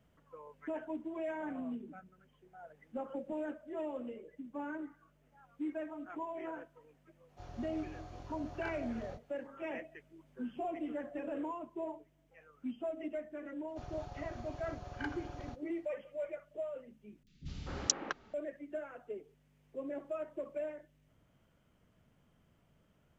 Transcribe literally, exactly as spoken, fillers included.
Dopo due anni la popolazione di Van viveva ancora nei container perché i soldi del terremoto i soldi del terremoto Erdogan li distribuiva ai suoi accoliti. Non ne fidate, come ha fatto per